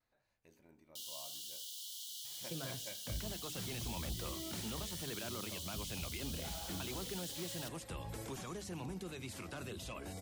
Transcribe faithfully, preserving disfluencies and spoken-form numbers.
El Trentino Alto Adige. ¿Qué más? Cada cosa tiene su momento. No vas a celebrar los Reyes Magos en noviembre, al igual que no esquías en agosto. Pues ahora es el momento de disfrutar del sol,